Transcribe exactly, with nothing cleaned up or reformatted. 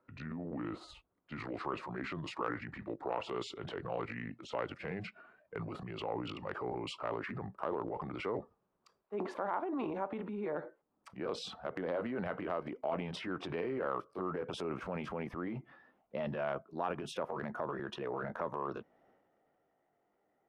to do with digital transformation, the strategy, people, process, and technology sides of change. And with me, as always, is my co-host, Kyler Cheatham. Kyler, welcome to the show. Thanks for having me. Happy to be here. Yes, happy to have you, and happy to have the audience here today, our third episode of twenty twenty-three. And uh, a lot of good stuff we're going to cover here today. We're going to cover the